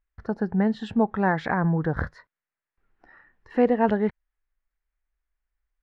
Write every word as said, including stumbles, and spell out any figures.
dat het mensensmokkelaars aanmoedigt. De federale